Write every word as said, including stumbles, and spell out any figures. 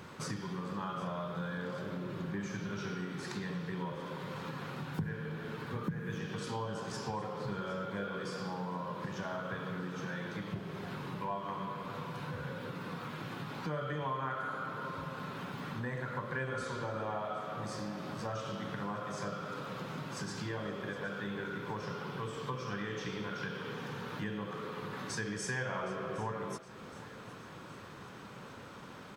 Sigurno zna da, da je u bivšoj državi skijanje bilo pre, pretežito slovenski sport. Gledali smo Prižaja Petrovića, ekipu, uglavnom. To je bilo onak nekakva predrasuda da, mislim, zašto bi Hrvati sad se skijali, trebate igrati košarku. To su točno riječi inače jednog servisera u tvornici.